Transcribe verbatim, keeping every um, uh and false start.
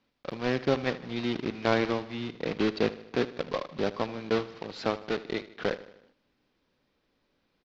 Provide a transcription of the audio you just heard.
America met newly in Nairobi and they chatted about their common love for salted egg crab.